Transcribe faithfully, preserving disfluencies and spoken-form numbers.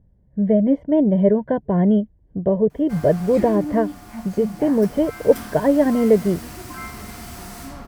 Venice में नहरों का पानी बहुत ही बदबूदार था, जिससे मुझे उबकाई आने लगी।